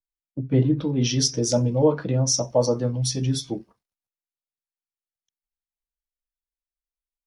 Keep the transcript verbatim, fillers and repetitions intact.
O perito legista examinou a criança após a denúncia de estupro